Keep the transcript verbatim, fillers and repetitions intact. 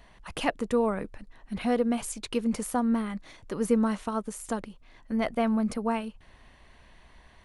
I kept the door open and heard a message given to some man that was in my father's study and that then went away.